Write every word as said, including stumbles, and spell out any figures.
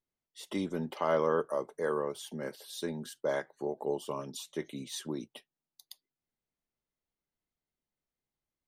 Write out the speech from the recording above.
Steven Tyler of Aerosmith sings back vocals on "Sticky Sweet".